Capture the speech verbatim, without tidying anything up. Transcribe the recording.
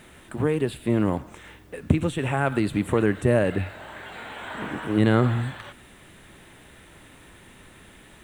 Greatest funeral. People should have these before they're dead, you know?